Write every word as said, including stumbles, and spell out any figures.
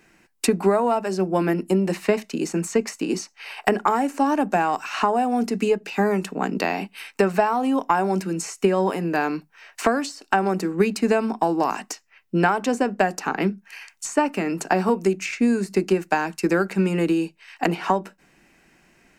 to grow up as a woman in the fifties and sixties. And I thought about how I want to be a parent one day, the value I want to instill in them. First, I want to read to them a lot, not just at bedtime. Second, I hope they choose to give back to their community and help